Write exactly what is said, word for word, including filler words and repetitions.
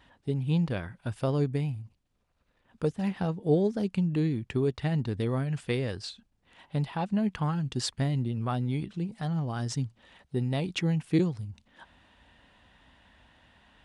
than hinder a fellow being. But they have all they can do to attend to their own affairs, and have no time to spend in minutely analyzing the nature and feeling